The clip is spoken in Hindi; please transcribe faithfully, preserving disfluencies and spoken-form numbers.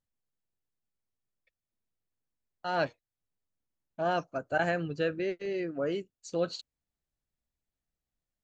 हाँ हाँ, पता है मुझे भी। वही सोच